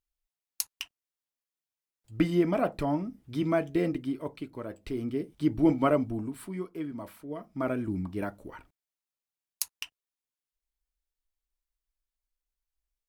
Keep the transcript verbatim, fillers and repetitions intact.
Biye maratong' gi ma dendgi okiko ratenge gi buomb marambulu fuyo ewi mafua maralum gi rakwar.